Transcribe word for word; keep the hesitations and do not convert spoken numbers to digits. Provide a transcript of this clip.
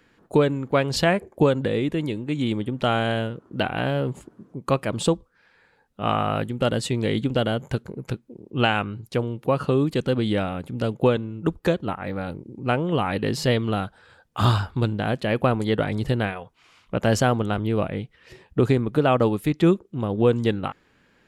quên quan sát, quên để ý tới những cái gì mà chúng ta đã có cảm xúc, à, chúng ta đã suy nghĩ, chúng ta đã thực thực làm trong quá khứ cho tới bây giờ. Chúng ta quên đúc kết lại và lắng lại để xem là à, mình đã trải qua một giai đoạn như thế nào và tại sao mình làm như vậy. Đôi khi mình cứ lao đầu về phía trước mà quên nhìn lại.